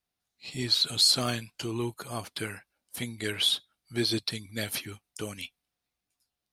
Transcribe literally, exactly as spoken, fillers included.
He is assigned to look after Finger's visiting nephew, Tony.